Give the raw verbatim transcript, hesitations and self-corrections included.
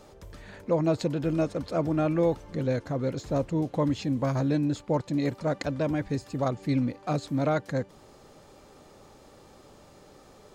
لوحنا سددنا صبصابونا لو قال كبر استاتو كوميشن ባህልን ስፖርትን ኤርትራ ቀዳማይ ፌስቲቫል ፊልም አስመራ